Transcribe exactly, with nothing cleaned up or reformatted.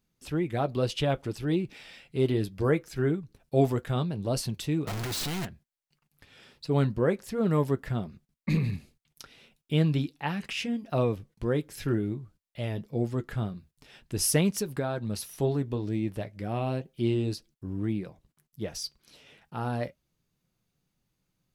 Three, God bless chapter three. It is breakthrough, overcome, and lesson two, understand. So in breakthrough and overcome, in the action of breakthrough and overcome, the saints of God must fully believe that God is real. Yes, I